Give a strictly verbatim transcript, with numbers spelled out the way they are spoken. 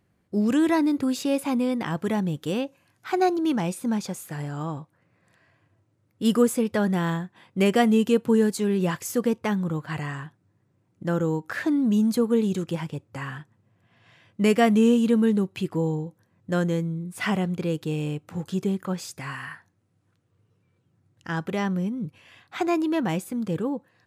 우르라는 도시에 사는 아브람에게 하나님이 말씀하셨어요. 이곳을 떠나 내가 네게 보여줄 약속의 땅으로 가라. 너로 큰 민족을 이루게 하겠다. 내가 네 이름을 높이고 너는 사람들에게 복이 될 것이다. 아브람은 하나님의 말씀대로